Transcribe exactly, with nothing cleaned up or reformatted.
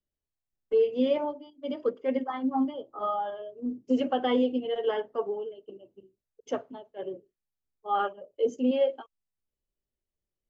तो ये हो गई मेरे खुद के डिजाइन होंगे। और तुझे पता ही है कि मेरा लाइफ का गोल है कि मैं भी कुछ अपना करूँ। और इसलिए